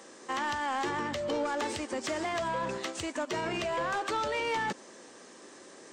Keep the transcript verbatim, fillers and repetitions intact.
wala sitachelewa, sitokawia kulia.